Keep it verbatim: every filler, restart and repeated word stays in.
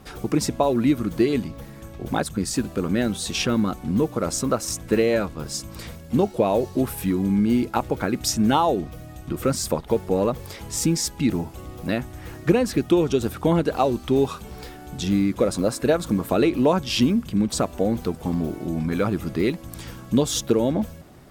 O principal livro dele, o mais conhecido pelo menos, se chama No Coração das Trevas, no qual o filme Apocalipse Now, do Francis Ford Coppola, se inspirou, né? Grande escritor, Joseph Conrad, autor de Coração das Trevas, como eu falei, Lord Jim, que muitos apontam como o melhor livro dele, Nostromo,